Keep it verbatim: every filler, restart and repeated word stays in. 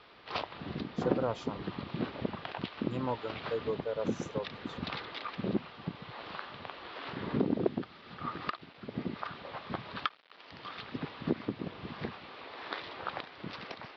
Przepraszam, nie mogę tego teraz zrobić.